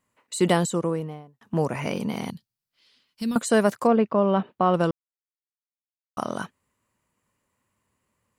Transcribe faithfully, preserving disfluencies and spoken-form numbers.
sydänsuruineen, murheineen. He maksoivat kolikolla palvelulla.